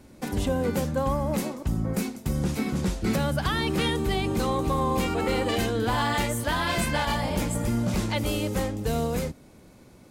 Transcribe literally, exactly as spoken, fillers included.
Show you the door, 'cause I can't take no more for little lies, lies, lies, and even though